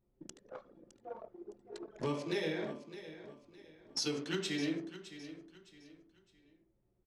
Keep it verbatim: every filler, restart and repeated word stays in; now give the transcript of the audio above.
В нея са включени